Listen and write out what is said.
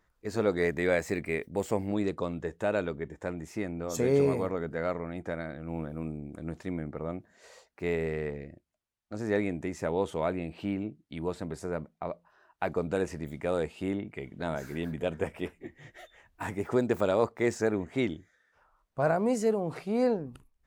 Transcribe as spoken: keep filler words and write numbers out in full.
Eso es lo que te iba a decir, que vos sos muy de contestar a lo que te están diciendo. Sí. De hecho, me acuerdo que te agarro en Instagram, en un, en un, en un streaming, perdón, que no sé si alguien te dice a vos o a alguien Gil, y vos empezás a, a, a contar el significado de Gil, que nada, quería invitarte a que, a que cuentes para vos qué es ser un Gil. Para mí ser un Gil